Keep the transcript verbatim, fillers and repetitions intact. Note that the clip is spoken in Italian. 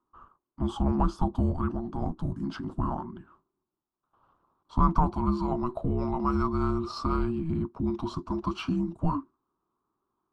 Non sono mai stato rimandato in cinque anni. Sono entrato all'esame con la media del sei virgola settantacinque